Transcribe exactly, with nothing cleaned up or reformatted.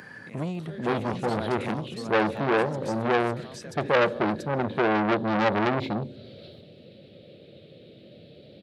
Read Moving Transitions right here, and we'll pick up the commentary written in Evolution.